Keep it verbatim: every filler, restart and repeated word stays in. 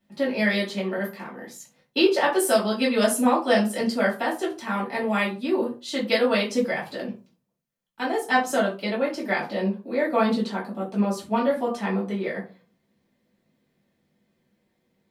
Area Chamber of Commerce. Each episode will give you a small glimpse into our festive town and why you should get away to Grafton. On this episode of Getaway to Grafton, we are going to talk about the most wonderful time of the year,